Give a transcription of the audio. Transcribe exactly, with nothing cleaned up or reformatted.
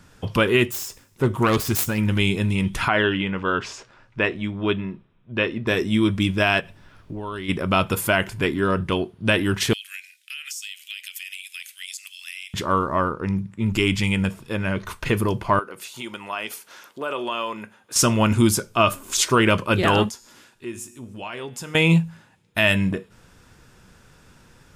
But it's the grossest thing to me in the entire universe that you wouldn't that that you would be that worried about the fact that your adult that your children, honestly, like of any like reasonable age, are are en- engaging in a in a pivotal part of human life, let alone someone who's a straight up adult, yeah. is wild to me. And